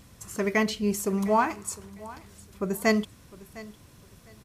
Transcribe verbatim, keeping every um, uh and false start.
So we're going to use some white for the centre.